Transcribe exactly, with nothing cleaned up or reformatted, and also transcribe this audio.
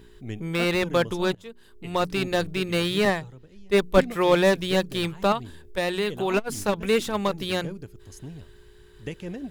मेरे बटुए च मती नगदी नेईं ऐ ते पेट्रोलै दियां कीमतां पैह्‌लें कोला सभनें शा मतियां न।